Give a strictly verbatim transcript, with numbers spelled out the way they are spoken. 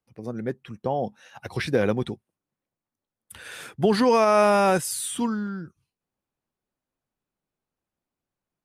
Tu as pas besoin de le mettre tout le temps accroché derrière la moto. Bonjour à Soul.